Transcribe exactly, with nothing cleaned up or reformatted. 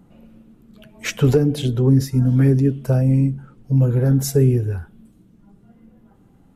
Estudantes do ensino médio têm uma grande saída.